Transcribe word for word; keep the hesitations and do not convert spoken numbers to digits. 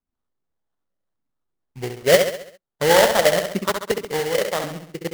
بالذات هو واقف على نفسي حاجتك، هو واقف على نفسي كده